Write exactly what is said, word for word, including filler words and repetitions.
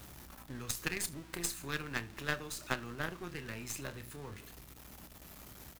Los tres buques fueron anclados a lo largo de la isla de Ford.